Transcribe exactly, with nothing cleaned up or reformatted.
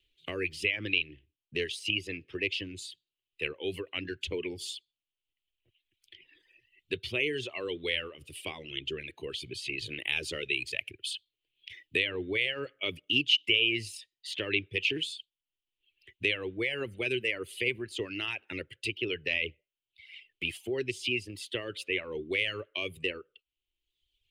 are examining their season predictions, their over-under totals. The players are aware of the following during the course of a season, as are the executives. They are aware of each day's starting pitchers. They are aware of whether they are favorites or not on a particular day. Before the season starts, they are aware of their